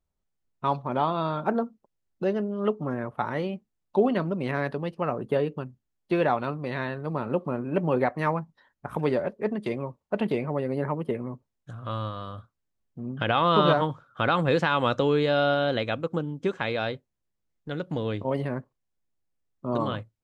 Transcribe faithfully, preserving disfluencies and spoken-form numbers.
Không, hồi đó ít lắm. Đến cái lúc mà phải cuối năm lớp mười hai tôi mới bắt đầu chơi với mình, chứ đầu năm lớp mười hai lúc mà lúc mà lớp mười gặp nhau á là không bao giờ, ít ít nói chuyện luôn, ít nói chuyện, không bao giờ, gần như không nói chuyện luôn. Ờ, Ừ. hồi đó Phúc ờ, sao? không hồi đó không hiểu sao mà tôi ờ, lại gặp Đức Minh trước thầy rồi, năm lớp mười. Ủa vậy hả? Đúng Ờ. rồi.